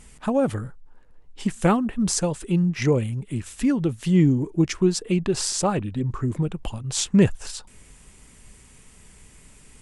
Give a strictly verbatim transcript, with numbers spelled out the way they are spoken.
However, he found himself enjoying a field of view which was a decided improvement upon Smith's.